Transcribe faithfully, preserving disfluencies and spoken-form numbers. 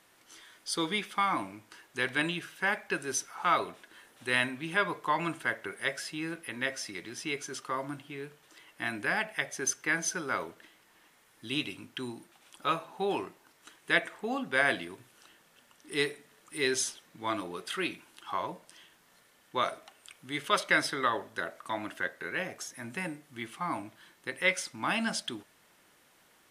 So we found that when you factor this out, then we have a common factor x here and x here. You see x is common here, and that x's cancel out, leading to a whole. That whole value is one over three. How? Well, we first cancelled out that common factor x, and then we found that x minus two